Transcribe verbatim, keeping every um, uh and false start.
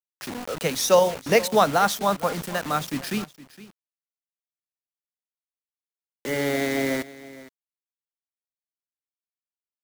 Okay, so next one, last one for Internet Mastery three. Uh,